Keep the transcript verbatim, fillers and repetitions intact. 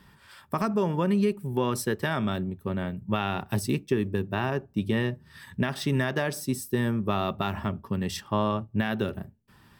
فقط به عنوان یک واسطه عمل میکنن و از یک جای به بعد دیگه نقشی نه در سیستم و برهم کنش ها ندارن.